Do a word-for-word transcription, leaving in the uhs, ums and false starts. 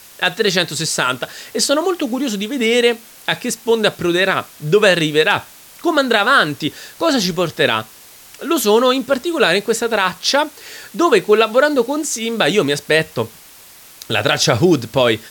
a trecentosessanta e sono molto curioso di vedere a che sponde approderà, dove arriverà, come andrà avanti, cosa ci porterà. Lo sono in particolare in questa traccia dove, collaborando con Simba, io mi aspetto la traccia Hood poi